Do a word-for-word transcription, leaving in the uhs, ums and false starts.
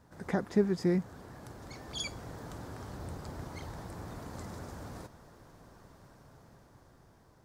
the captivity.